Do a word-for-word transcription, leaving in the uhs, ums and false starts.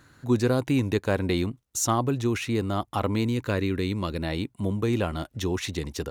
ഗുജറാത്തി ഇന്ത്യക്കാരന്റെയും സാബൽ ജോഷി എന്ന അർമേനിയക്കാരിയുടെയും മകനായി മുംബൈയിലാണ് ജോഷി ജനിച്ചത്.